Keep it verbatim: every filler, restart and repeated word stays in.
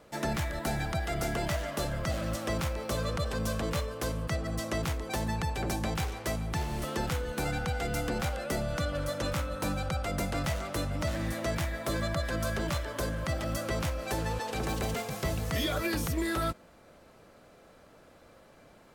Я весь мир